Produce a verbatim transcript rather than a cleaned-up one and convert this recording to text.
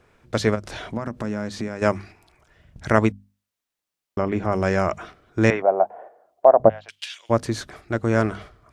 Pääsivät varpajaisia ja ravitella lihalla ja leivällä. Varpajaiset ovat siis näköjään